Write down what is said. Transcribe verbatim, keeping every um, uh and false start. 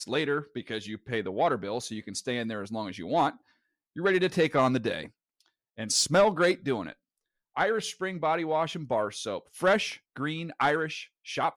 later, because you pay the water bill so you can stay in there as long as you want, you're ready to take on the day and smell great doing it. Irish Spring Body Wash and Bar Soap. Fresh, green, Irish. Shop